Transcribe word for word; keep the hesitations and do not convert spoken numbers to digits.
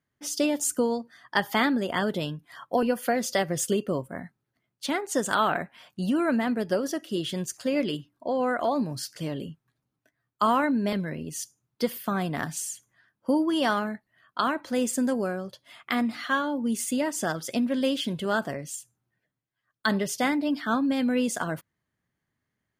day at school, a family outing, or your first ever sleepover. Chances are you remember those occasions clearly, or almost clearly. Our memories define us, who we are, our place in the world, and how we see ourselves in relation to others. Understanding how memories are